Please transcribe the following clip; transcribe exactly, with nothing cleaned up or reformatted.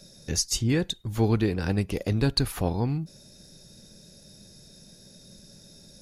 Investiert wurde in eine geänderte Form